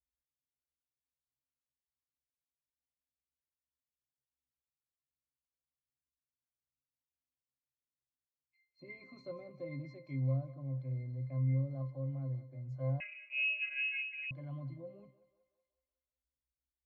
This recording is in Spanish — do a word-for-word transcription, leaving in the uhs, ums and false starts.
Sí, justamente, y dice que igual como que le cambió la forma de pensar, que la motivó mucho